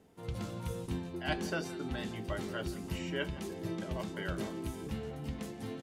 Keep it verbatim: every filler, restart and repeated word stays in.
Access the menu by pressing Shift and up arrow.